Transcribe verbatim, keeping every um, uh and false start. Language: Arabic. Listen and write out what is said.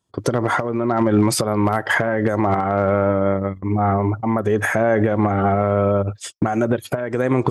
كنت انا بحاول ان انا اعمل مثلا معاك حاجه، مع مع محمد عيد حاجه، مع مع نادر حاجه، دايما